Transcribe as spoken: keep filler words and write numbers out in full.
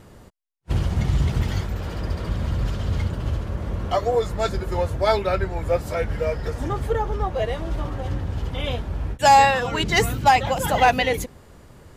I can always imagine if there was wild animals outside, you know. So we just like got stopped by military.